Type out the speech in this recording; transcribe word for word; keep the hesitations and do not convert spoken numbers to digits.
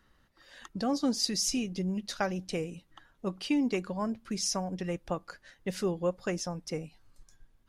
Dans un souci de neutralité, aucune des grandes puissances de l'époque ne fut représentée.